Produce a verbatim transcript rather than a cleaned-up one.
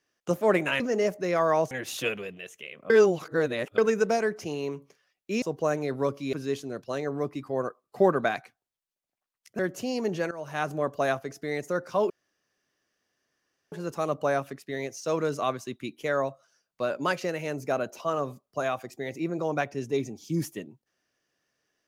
the 49ers, even if they are also should win this game. They're really the better team. Also playing a rookie position. They're playing a rookie quarter, quarterback. Their team in general has more playoff experience. Their coach has a ton of playoff experience. So does obviously Pete Carroll. But Mike Shanahan's got a ton of playoff experience, even going back to his days in Houston.